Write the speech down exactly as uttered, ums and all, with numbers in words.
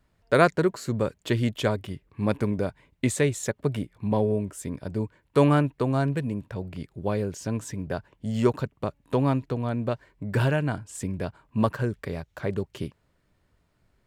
ꯇꯔꯥꯇꯔꯨꯛ ꯁꯨꯕ ꯆꯍꯤꯆꯥꯒꯤ ꯃꯇꯨꯡꯗ ꯏꯁꯩ ꯁꯛꯄꯒꯤ ꯃꯑꯣꯡꯁꯤꯡ ꯑꯗꯨ ꯇꯣꯉꯥꯟ ꯇꯣꯉꯥꯟꯕ ꯅꯤꯡꯊꯧꯒꯤ ꯋꯥꯌꯦꯜꯁꯪꯁꯤꯡꯗ ꯌꯣꯛꯈꯠꯄ ꯇꯣꯉꯥꯟ ꯇꯣꯉꯥꯟꯕ ꯘꯔꯥꯅꯥꯁꯤꯡꯗ ꯃꯈꯜ ꯀꯌꯥ ꯈꯥꯏꯗꯣꯛꯈꯤ꯫